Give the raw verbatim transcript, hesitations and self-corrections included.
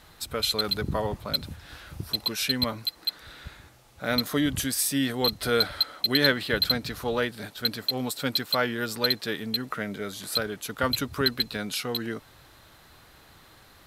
especially at the power plant Fukushima. And for you to see what uh, we have here twenty-four later, twenty, almost twenty-five years later in Ukraine, just decided to come to Pripyat and show you